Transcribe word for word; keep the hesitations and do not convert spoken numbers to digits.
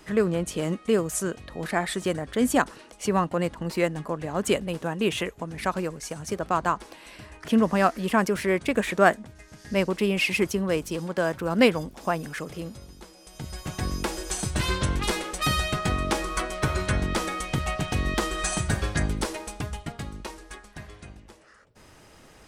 十六年前六四屠杀事件的真相，希望国内同学能够了解那段历史。我们稍后有详细的报道。听众朋友，以上就是这个时段美国之音时事经纬节目的主要内容，欢迎收听。